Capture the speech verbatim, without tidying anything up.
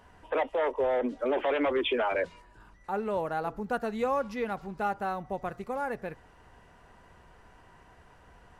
tra poco lo faremo avvicinare. Allora, la puntata di oggi è una puntata un po' particolare perché